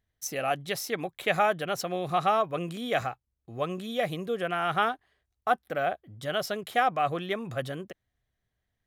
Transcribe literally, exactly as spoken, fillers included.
अस्य राज्यस्य मुख्यः जनसमूहः वङ्गीयः, वङ्गीयहिन्दुजनाः अत्र जनसङ्ख्याबाहुल्यं भजन्ते।